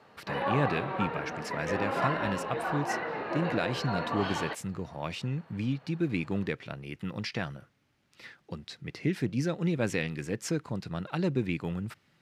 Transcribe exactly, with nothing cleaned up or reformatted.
Auf der Erde, wie beispielsweise der Fall eines Apfels, den gleichen Naturgesetzen gehorchen wie die Bewegung der Planeten und Sterne. Und mit Hilfe dieser universellen Gesetze konnte man alle Bewegungen